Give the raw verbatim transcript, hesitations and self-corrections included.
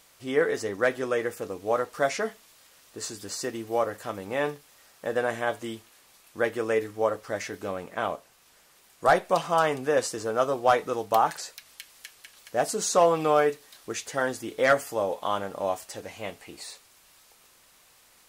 Here is a regulator for the water pressure. This is the city water coming in, and then I have the regulated water pressure going out. Right behind this is another white little box. That's a solenoid which turns the airflow on and off to the handpiece.